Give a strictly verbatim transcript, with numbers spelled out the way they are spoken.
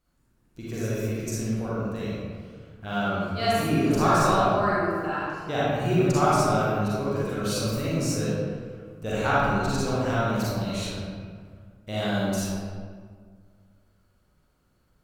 because I think it's an important thing. Um, yes, he even talks about with that. Yeah, he even talks about in his book that there are some things that that happen that just don't have an explanation. And